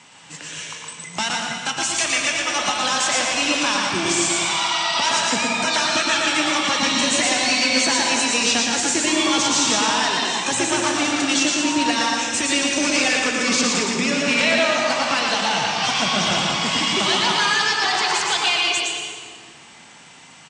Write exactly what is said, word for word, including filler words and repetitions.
Parang, tapos kami, kami mga bakla sa F D U campus. Parang, kalaban namin yung mga panig dyan sa F D U sa association. Kasi sila yung mga sosyal. Kasi mahal yung tuition nila. Sila yung fully air-condition yung building. Pero, nakapalda ka.